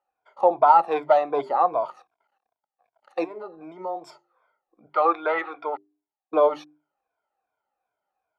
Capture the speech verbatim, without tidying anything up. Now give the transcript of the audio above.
gewoon baat heeft bij een beetje aandacht. Ik denk dat niemand doodlevend of loos